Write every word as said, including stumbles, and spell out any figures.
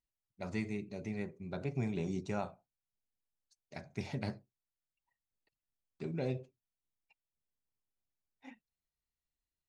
Đầu tiên thì đầu tiên thì bạn biết nguyên liệu gì chưa? Đặt tiền đặt Đúng rồi.